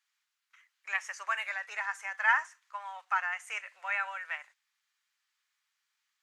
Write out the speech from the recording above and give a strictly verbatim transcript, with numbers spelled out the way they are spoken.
Se supone que la tiras hacia atrás como para decir voy a volver.